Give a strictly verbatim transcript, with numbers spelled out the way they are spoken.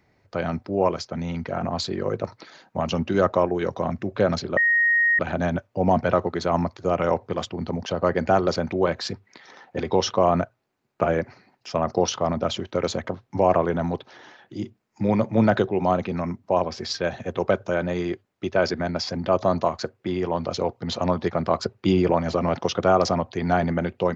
opettajan puolesta niinkään asioita, vaan se on työkalu, joka on tukena sillä hänen oman pedagogisen ammattitaidon ja oppilastuntemuksen ja kaiken tällaisen tueksi. Eli koskaan, tai sana koskaan on tässä yhteydessä ehkä vaarallinen, mutta mun, mun näkökulma ainakin on vahvasti se, että opettajan ei pitäisi mennä sen datan taakse piiloon tai sen oppimisanalytiikan taakse piiloon ja sanoa, että koska täällä sanottiin näin, niin me nyt toimitaan